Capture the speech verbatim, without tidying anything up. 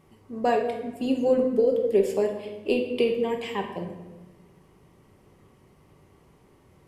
But we would both prefer it did not happen.